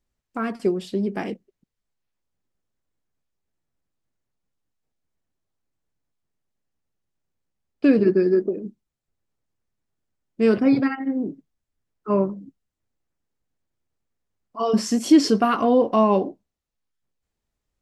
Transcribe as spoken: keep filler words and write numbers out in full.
八九十一百。对对对对对，没有，他一般哦哦十七十八欧哦，